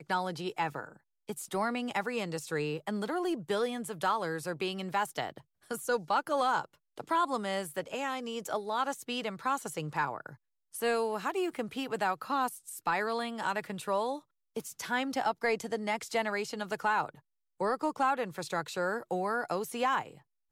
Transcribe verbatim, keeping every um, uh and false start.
technology ever. It's storming every industry, and literally billions of dollars are being invested. So buckle up. The problem is that A I needs a lot of speed and processing power. So how do you compete without costs spiraling out of control? It's time to upgrade to the next generation of the cloud. Oracle Cloud Infrastructure, or O C I.